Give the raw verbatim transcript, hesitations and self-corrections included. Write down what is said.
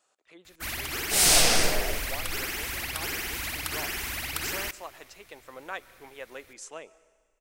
Page of the why the golden copper which he brought, Sir Lancelot had taken from a knight whom he had lately slain.